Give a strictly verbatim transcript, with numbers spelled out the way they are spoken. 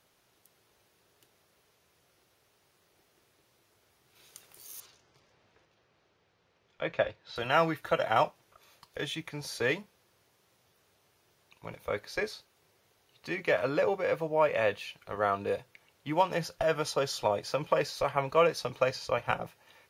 Okay, so now we've cut it out. As you can see, when it focuses, you do get a little bit of a white edge around it. You want this ever so slight. Some places I haven't got it, some places I have.